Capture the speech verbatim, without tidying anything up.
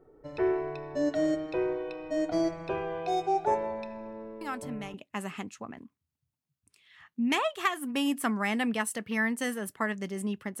On to Meg as a henchwoman. Meg has made some random guest appearances as part of the Disney Princess